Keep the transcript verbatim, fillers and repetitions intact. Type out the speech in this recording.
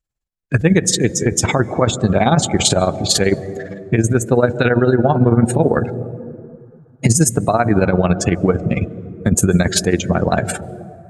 I think it's it's it's a hard question to ask yourself. You say, is this the life that I really want moving forward? Is this the body that I want to take with me into the next stage of my life?